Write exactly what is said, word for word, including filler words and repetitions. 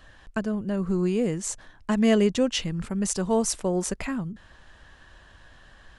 I don't know who he is. I merely judge him from Mister Horsfall's account.